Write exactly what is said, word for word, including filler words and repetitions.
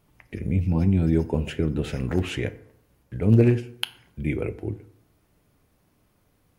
El mismo año dio conciertos en Rusia, Londres, Liverpool.